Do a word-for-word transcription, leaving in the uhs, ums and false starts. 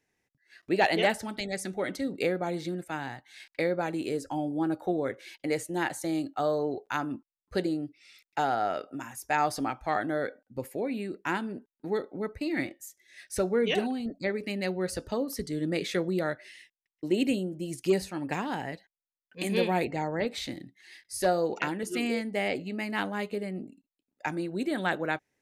We got, and yep. that's one thing that's important too. Everybody's unified. Everybody is on one accord. And it's not saying, oh, I'm putting uh, my spouse or my partner before you. I'm, we're, we're parents. So we're yeah. doing everything that we're supposed to do to make sure we are leading these gifts from God mm-hmm. in the right direction. So Absolutely. I understand that you may not like it. And I mean, we didn't like what our